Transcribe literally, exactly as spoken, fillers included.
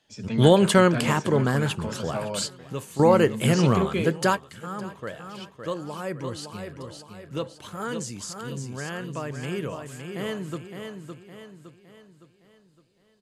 Long-term capital management collapse, the fraud at Enron, the dot-com crash, the LIBOR scandal, the Ponzi scheme ran by Madoff, and the